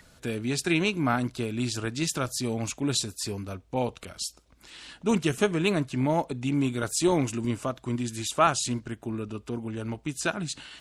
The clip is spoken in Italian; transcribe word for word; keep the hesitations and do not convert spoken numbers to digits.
via streaming, ma anche le registrazioni con le sezioni dal podcast. Dunque, fevelin anche mo di immigrazione, lo vi fatto quindi disfa sempre con il dottor Guglielmo Pizzalis,